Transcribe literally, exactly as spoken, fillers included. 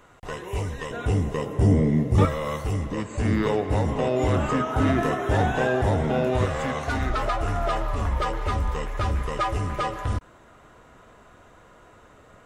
Esse é o Ramon S T, Ramon, Ramon S T.